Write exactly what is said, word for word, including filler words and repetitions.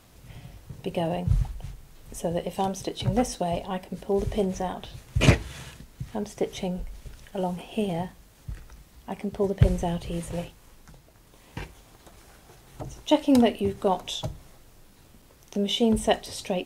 be going, so that if I'm stitching this way I can pull the pins out. If I'm stitching along here I can pull the pins out easily. So checking that you've got the machine set to straight